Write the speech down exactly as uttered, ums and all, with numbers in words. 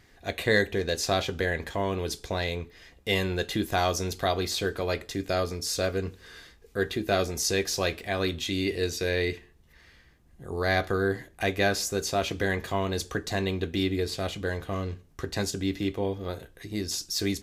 a character that Sacha Baron Cohen was playing in the two thousands, probably circa like two thousand seven or two thousand six. Like Ali G is a rapper, I guess, that Sacha Baron Cohen is pretending to be, because Sacha Baron Cohen pretends to be people. He's so he's